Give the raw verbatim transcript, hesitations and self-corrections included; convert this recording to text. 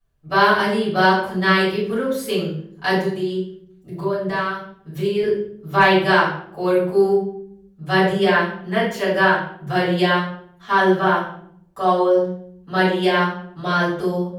ꯑꯔꯤꯕ ꯈꯨꯟꯅꯥꯏꯒꯤ ꯐꯨꯔꯨꯞꯁꯤꯡ ꯑꯗꯨꯗꯤ ꯒꯣꯟꯗ, ꯚꯤꯜ, ꯕꯥꯏꯒꯥ, ꯀꯣꯔꯀꯨ, ꯚꯗꯤꯌꯥ ꯅꯠꯇ꯭ꯔꯒ ꯚꯔꯤꯌꯥ, ꯍꯥꯜꯕꯥ, ꯀꯧꯜ, ꯃꯔꯤꯌꯥ, ꯃꯥꯜꯇꯣ